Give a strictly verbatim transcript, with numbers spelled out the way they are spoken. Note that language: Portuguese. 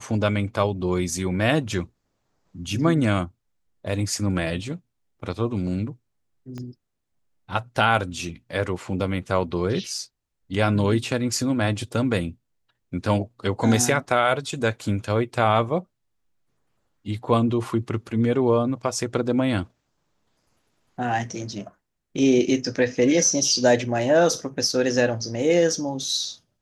Fundamental dois e o médio, de Uhum. manhã era ensino médio para todo mundo. Uhum. À tarde era o Fundamental dois e à Uhum. noite era ensino médio também. Então, eu comecei à Ah, tarde, da quinta à oitava, e quando fui para o primeiro ano, passei para de manhã. ah, entendi. E, e tu preferia, assim, estudar de manhã? Os professores eram os mesmos?